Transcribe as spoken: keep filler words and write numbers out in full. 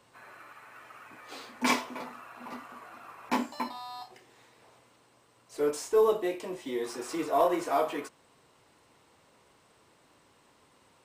So it's still a bit confused. It sees all these objects